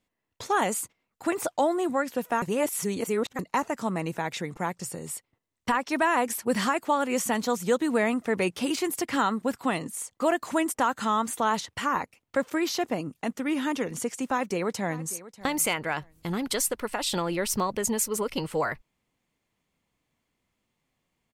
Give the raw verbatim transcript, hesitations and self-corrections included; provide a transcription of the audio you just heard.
Plus, Quince only works with factories and ethical manufacturing practices. Pack your bags with high-quality essentials you'll be wearing for vacations to come with Quince. Go to quince.com slash pack for free shipping and three sixty-five day returns. I'm Sandra, and I'm just the professional your small business was looking for.